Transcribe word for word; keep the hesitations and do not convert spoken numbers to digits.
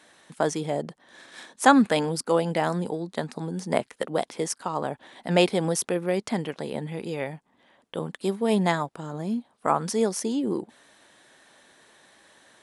fuzzy head. Something was going down the old gentleman's neck that wet his collar, and made him whisper very tenderly in her ear, "Don't give way now, Polly. Phronsie'll see you."